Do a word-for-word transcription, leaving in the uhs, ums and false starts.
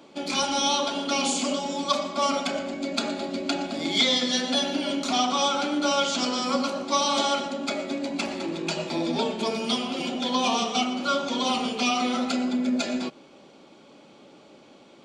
Tanağında sululuk var, yelinin kabağında şılılık var. Oğulduğunun kulağı attı ulandarı.